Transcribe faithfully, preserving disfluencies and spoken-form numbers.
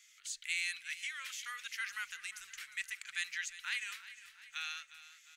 And the heroes start with a treasure map that leads them to a Mythic Avengers item. Uh,